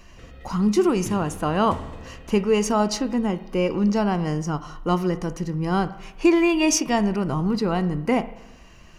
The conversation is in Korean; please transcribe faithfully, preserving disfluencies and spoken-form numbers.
광주로 이사 왔어요. 대구에서 출근할 때 운전하면서 러브레터 들으면 힐링의 시간으로 너무 좋았는데